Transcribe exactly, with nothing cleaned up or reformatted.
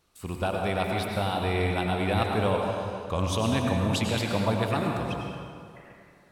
Disfrutar de la fiesta de la Navidad, pero con sones, con músicas y con bailes flamencos.